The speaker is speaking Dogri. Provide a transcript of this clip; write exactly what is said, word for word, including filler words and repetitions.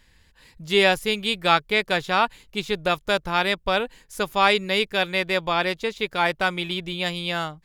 जे असें गी गाह्कै कशा किश दफतर थाह्‌रें पर सफाई नेईं करने दे बारे च शिकायतां मिली दियां हियां।